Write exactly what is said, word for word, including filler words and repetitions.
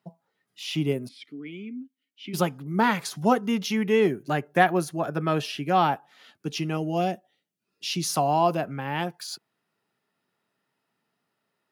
She didn't scream. She was like, Max, what did you do? Like, that was what the most she got. But you know what? She saw that Max